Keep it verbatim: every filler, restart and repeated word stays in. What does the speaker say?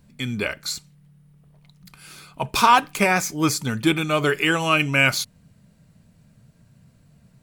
index. A podcast listener did another airline mass